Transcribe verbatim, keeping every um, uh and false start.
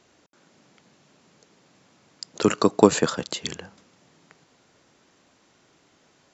только кофе хотели